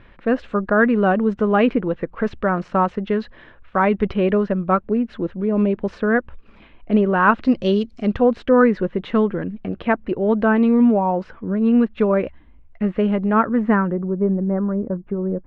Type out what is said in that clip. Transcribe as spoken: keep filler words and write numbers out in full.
Breakfast, for Gardy Ludd was delighted with the crisp brown sausages, fried potatoes, and buckwheats with real maple syrup, and he laughed and ate and told stories with the children, and kept the old dining room walls ringing with joy as they had not resounded within the memory of Julia